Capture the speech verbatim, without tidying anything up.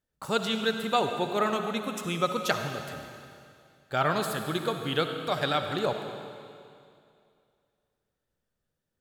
ପାଖ ଜିମ୍‌ରେ ଥିବା ଉପକରଣଗୁଡ଼ିକୁ ଛୁଇଁବାକୁ ଚାହୁଁନଥିଲି କାରଣ ସେଗୁଡ଼ିକ ବିରକ୍ତ ହେଲା ଭଳି ଅପ